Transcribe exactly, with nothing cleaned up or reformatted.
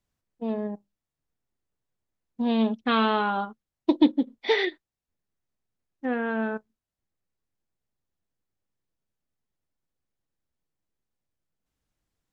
हम्म। हम्म। हाँ। हाँ।